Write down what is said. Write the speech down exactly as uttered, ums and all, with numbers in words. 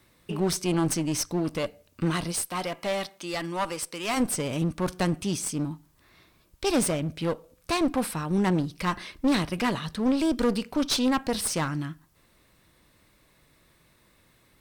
I gusti non si discute, ma restare aperti a nuove esperienze è importantissimo. Per esempio, tempo fa un'amica mi ha regalato un libro di cucina persiana.